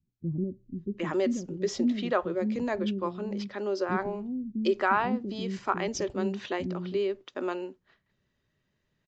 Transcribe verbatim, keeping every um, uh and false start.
Wir haben jetzt ein bisschen viel auch über Kinder gesprochen. Ich kann nur sagen, egal wie vereinzelt man vielleicht auch lebt, wenn man